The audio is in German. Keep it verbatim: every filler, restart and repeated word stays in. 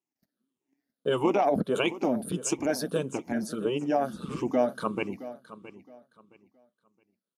Er wurde auch Direktor und Vizepräsident der Pennsylvania Sugar Company.